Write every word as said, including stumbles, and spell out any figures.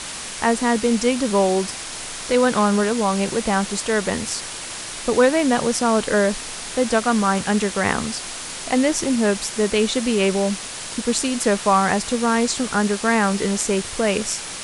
as had been digged of old, they went onward along it without disturbance. But where they met with solid earth, they dug a mine underground, and this in hopes that they should be able to proceed so far as to rise from underground in a safe place,